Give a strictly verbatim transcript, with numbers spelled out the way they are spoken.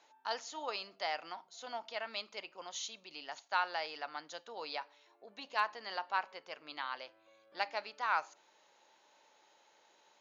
Al suo interno sono chiaramente riconoscibili la stalla e la mangiatoia, ubicate nella parte terminale. La cavità